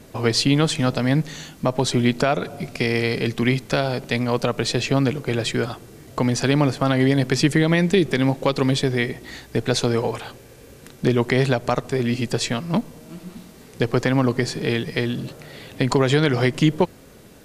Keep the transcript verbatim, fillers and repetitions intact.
los vecinos, sino también va a posibilitar que el turista tenga otra apreciación de lo que es la ciudad. Comenzaremos la semana que viene específicamente y tenemos cuatro meses de, de plazo de obra, de lo que es la parte de licitación, ¿no? Después tenemos lo que es el, el, la incorporación de los equipos.